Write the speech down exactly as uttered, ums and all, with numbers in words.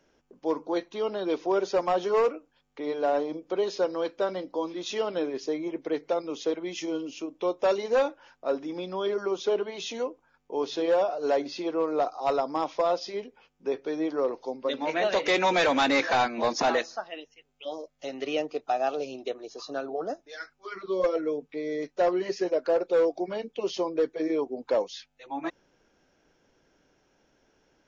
por cuestiones de fuerza mayor, que las empresas no están en condiciones de seguir prestando servicios en su totalidad, al disminuir los servicios, o sea, la hicieron la, a la más fácil despedirlo a los compañeros. De momento, ¿qué número manejan, González? Es decir, ¿no tendrían que pagarles indemnización alguna? De acuerdo a lo que establece la carta de documentos, son despedidos con causa. De momento.